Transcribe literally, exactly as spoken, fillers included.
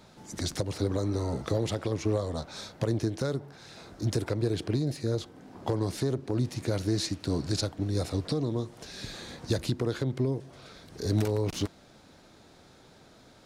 y que estamos celebrando, que vamos a clausurar ahora, para intentar intercambiar experiencias, conocer políticas de éxito de esa comunidad autónoma. Y aquí, por ejemplo, hemos